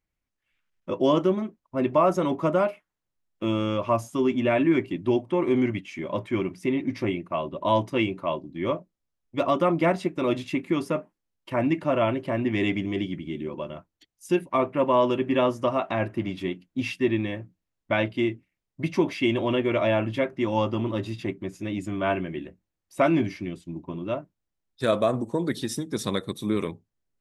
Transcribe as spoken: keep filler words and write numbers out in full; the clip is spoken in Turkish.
E, O adamın hani bazen o kadar e, hastalığı ilerliyor ki doktor ömür biçiyor. Atıyorum senin üç ayın kaldı, altı ayın kaldı diyor. Ve adam gerçekten acı çekiyorsa kendi kararını kendi verebilmeli gibi geliyor bana. Sırf akrabaları biraz daha erteleyecek, işlerini belki birçok şeyini ona göre ayarlayacak diye o adamın acı çekmesine izin vermemeli. Sen ne düşünüyorsun bu konuda? Ya ben bu konuda kesinlikle sana katılıyorum.